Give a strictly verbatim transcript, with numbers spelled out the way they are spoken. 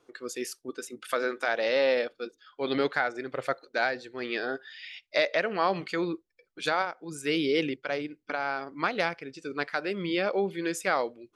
que você escuta, assim, fazendo tarefas, ou no meu caso, indo pra faculdade de manhã. É, era um álbum que eu já usei ele pra ir pra malhar, acredita? Na academia, ouvindo esse álbum.